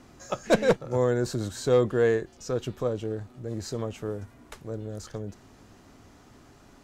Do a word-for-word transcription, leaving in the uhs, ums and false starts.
Warren, this was so great. Such a pleasure. Thank you so much for letting us come in.